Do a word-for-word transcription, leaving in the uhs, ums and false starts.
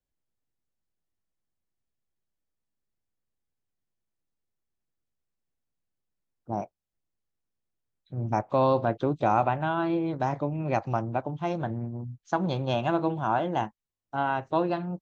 là bà cô bà chủ chợ bà nói bà cũng gặp mình, bà cũng thấy mình sống nhẹ nhàng á, bà cũng hỏi là à, cố gắng